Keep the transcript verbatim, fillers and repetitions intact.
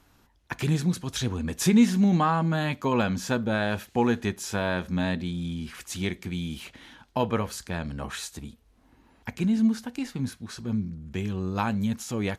A kynismus potřebujeme. Cynismu máme kolem sebe v politice, v médiích, v církvích obrovské množství. A kynismus taky svým způsobem byla něco jako